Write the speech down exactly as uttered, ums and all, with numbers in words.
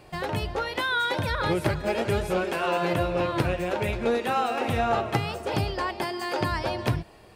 वो सखर जो सोनारो घर में गुराया